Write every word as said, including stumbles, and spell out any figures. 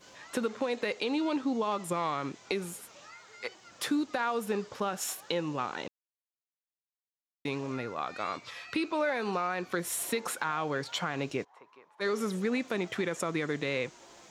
to the point that anyone who logs on is two thousand plus in line when they log on. People are in line for six hours trying to get tickets. There was this really funny tweet I saw the other day